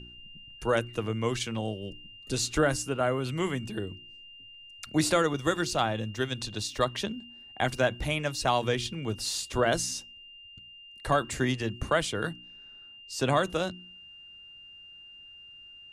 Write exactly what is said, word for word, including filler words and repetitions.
breadth of emotional distress that I was moving through. We started with Riverside and Driven to Destruction. After that, Pain of Salvation with Stress. Carp Tree did Pressure. Siddhartha